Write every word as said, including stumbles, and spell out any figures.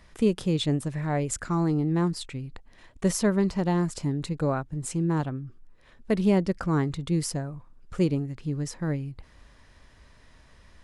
the occasions of Harry's calling in Mount Street, the servant had asked him to go up and see Madame, but he had declined to do so, pleading that he was hurried.